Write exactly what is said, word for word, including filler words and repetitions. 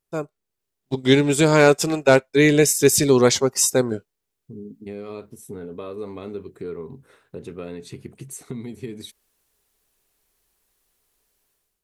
Sen bu günümüzün hayatının dertleriyle, stresiyle uğraşmak istemiyor. Hı, ya haklısın, hani bazen ben de bakıyorum acaba hani çekip gitsem mi diye